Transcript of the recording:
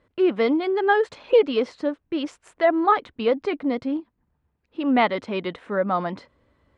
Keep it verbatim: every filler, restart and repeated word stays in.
Even in the most hideous of beasts there might be a dignity." He meditated for a moment.